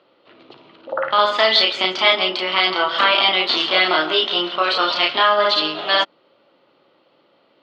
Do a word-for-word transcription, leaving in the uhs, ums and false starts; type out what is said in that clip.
All subjects intending to handle high-energy gamma leaking portal technology must